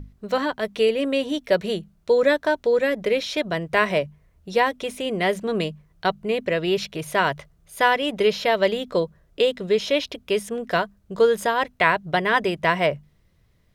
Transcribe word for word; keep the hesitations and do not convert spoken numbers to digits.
वह अकेले में ही कभी, पूरा का पूरा दृश्य बनता है, या किसी नज़्म में, अपने प्रवेश के साथ, सारी दृश्यावली को, एक विशिष्ट किस्म का, गुलज़ार टैप बना देता है।